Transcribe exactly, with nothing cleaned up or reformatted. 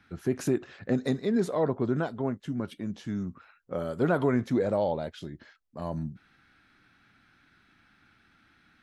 to fix it. And and in this article, they're not going too much into, uh, they're not going into at all, actually, um,